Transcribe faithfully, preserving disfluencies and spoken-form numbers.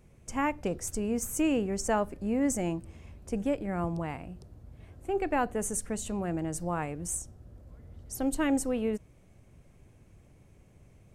tactics do you see yourself using to get your own way? Think about this as Christian women, as wives. Sometimes we use